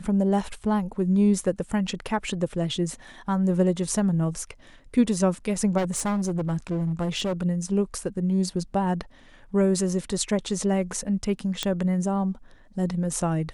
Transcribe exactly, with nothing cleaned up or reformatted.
from the left flank with news that the French had captured the flèches and the village of Semenovsk. Kutuzov, guessing by the sounds of the battle and by Sherbanin's looks that the news was bad, rose as if to stretch his legs, and taking Sherbanin's arm, led him aside.